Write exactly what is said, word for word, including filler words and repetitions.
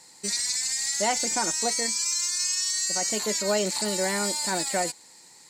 They actually kind of flicker. If I take this away and spin it around, it kind of tries